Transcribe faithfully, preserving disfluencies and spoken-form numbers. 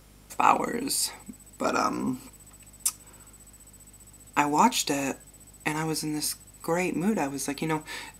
hours. But, um, I watched it, and I was in this great mood. I was like, you know,